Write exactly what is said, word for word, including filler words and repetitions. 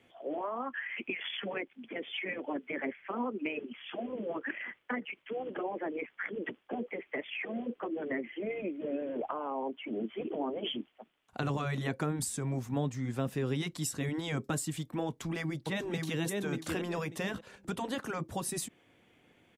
croient, ils souhaitent bien sûr des réformes, mais ils sont pas du tout dans un esprit de contestation comme on a vu euh, en Tunisie ou en Égypte. Alors euh, il y a quand même ce mouvement du vingt février qui se réunit euh, pacifiquement tous les week-ends, mais qui reste euh, très minoritaire. Peut-on dire que le processus